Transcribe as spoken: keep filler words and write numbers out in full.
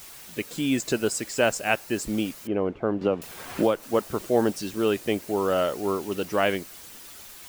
the keys to the success at this meet, you know, in terms of what, what performances really think were, uh, were, were the driving